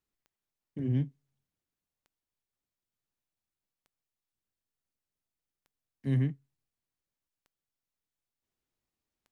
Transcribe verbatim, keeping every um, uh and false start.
Mm-hmm. Mm-hmm.